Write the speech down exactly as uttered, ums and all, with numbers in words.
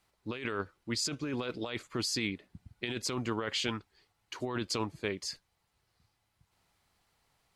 Later, we simply let life proceed, in its own direction, toward its own fate.